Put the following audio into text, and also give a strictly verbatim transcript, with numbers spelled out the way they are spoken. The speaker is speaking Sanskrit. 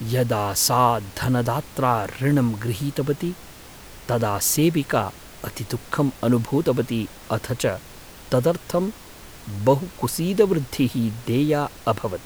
यदा सा धनदात्रा ऋणं गृहीतवती तदा सेविका अतिदुःखम् अनुभूतवती अथ च तदर्थं बहु कुसीदवृद्धिः देया अभवत्।